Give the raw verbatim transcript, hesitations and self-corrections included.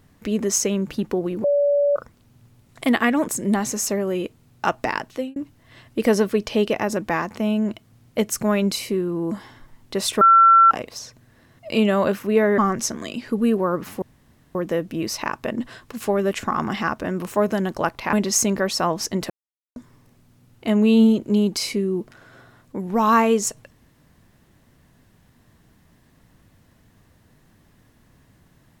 be the same people we were. And I don't necessarily a bad thing, because if we take it as a bad thing, it's going to destroy our lives. You know, if we are constantly who we were before, before the abuse happened, before the trauma happened, before the neglect happened, we just sink ourselves into, and we need to rise